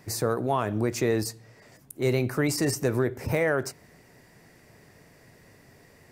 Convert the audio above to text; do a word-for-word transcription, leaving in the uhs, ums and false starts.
CERT one, which is it increases the repair